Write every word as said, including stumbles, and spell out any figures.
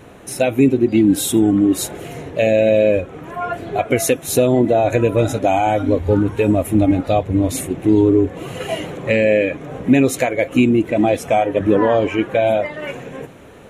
A venda de bioinsumos, é, a percepção da relevância da água como tema fundamental para o nosso futuro, é, menos carga química, mais carga biológica.